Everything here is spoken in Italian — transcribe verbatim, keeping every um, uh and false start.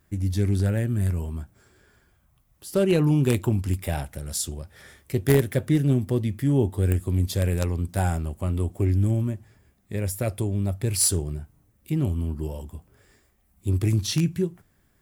e di Gerusalemme e Roma. Storia lunga e complicata la sua, che per capirne un po' di più occorre cominciare da lontano, quando quel nome era stato una persona e non un luogo. In principio